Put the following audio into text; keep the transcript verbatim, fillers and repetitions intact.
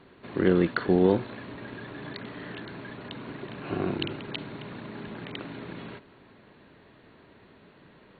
really cool. Um,